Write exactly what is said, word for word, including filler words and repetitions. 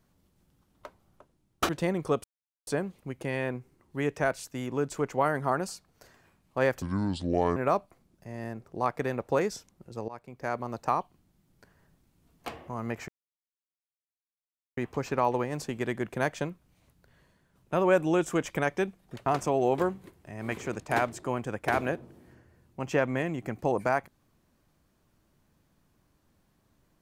Retaining clips in, we can reattach the lid switch wiring harness. All you have to do is line it up and lock it into place. There's a locking tab on the top. I want to make sure you push it all the way in so you get a good connection. Now that we have the lid switch connected, we console over and make sure the tabs go into the cabinet. Once you have them in, you can pull it back